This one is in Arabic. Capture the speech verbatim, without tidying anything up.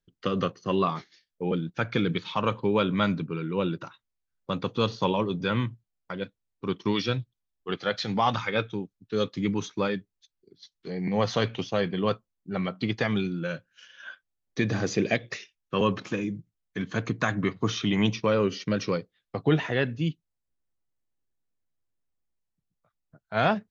تقدر تطلع. هو الفك اللي بيتحرك هو الماندبل اللي هو اللي تحت، فانت بتقدر تطلعه لقدام حاجات بروتروجن وريتراكشن، بعض حاجاته بتقدر تجيبه سلايد ان هو سايد تو سايد، اللي هو لما بتيجي تعمل تدهس الاكل فهو بتلاقي الفك بتاعك بيخش اليمين شويه والشمال شويه، فكل الحاجات دي. ها